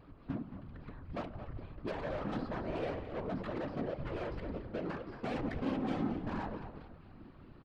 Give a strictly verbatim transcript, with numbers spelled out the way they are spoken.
Y ahora vamos a ver las clases de ciencia del tema sentimental.